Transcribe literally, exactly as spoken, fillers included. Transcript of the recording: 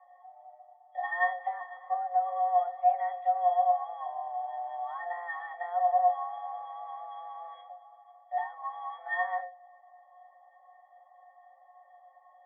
لا تأخذه سنة ولا نوم له ما